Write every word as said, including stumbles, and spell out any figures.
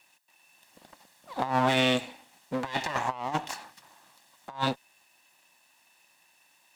we better hold on